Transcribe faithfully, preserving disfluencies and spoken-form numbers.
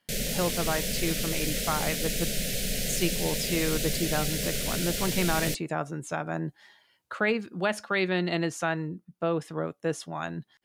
Hills Have Eyes two from eighty-five. That's a sequel to the two thousand six one. This one came out in two thousand seven. Crave, Wes Craven and his son both wrote this one.